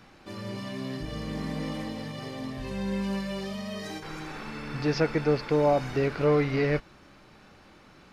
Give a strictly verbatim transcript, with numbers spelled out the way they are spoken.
जैसा कि दोस्तों आप देख रहे हो ये है